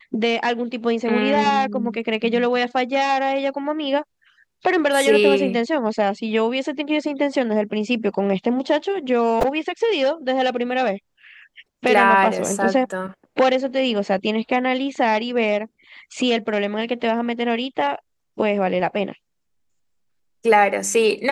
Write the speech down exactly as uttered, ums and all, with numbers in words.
de algún tipo de inseguridad, como Mm, que cree que yo le voy a fallar a ella como amiga, pero en verdad yo no tengo esa sí, intención. O sea, si yo hubiese tenido esa intención desde el principio con este muchacho, yo hubiese accedido desde la primera vez, pero no claro, pasó. Entonces, exacto. por eso te digo, o sea, tienes que analizar y ver si el problema en el que te vas a meter ahorita, pues vale la pena. Claro, sí. No,